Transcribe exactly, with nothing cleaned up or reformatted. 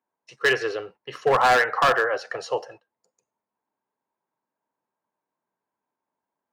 the criticism before hiring Carter as a consultant.